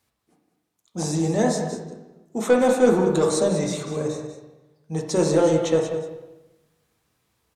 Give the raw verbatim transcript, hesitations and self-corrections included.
Zzin-as-d, ufan afagu deg yiɣsan di tekwat, netta ziɣ yečča-t.